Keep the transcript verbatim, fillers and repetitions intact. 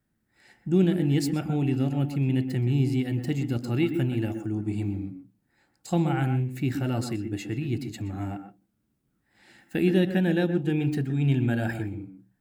دون أن يسمحوا لذرة من التمييز أن تجد طريقا إلى قلوبهم، طمعا في خلاص البشرية جمعاء. فإذا كان لا بد من تدوين الملاحم